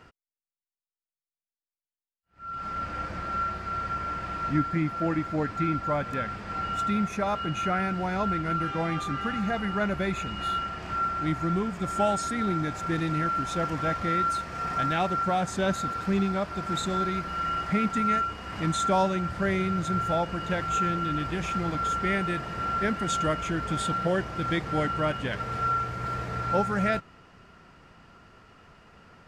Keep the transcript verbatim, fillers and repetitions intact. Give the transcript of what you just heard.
U P forty fourteen project. Steam shop in Cheyenne, Wyoming undergoing some pretty heavy renovations. We've removed the false ceiling that's been in here for several decades, and now the process of cleaning up the facility, painting it, installing cranes and fall protection and additional expanded infrastructure to support the big boy project. Overhead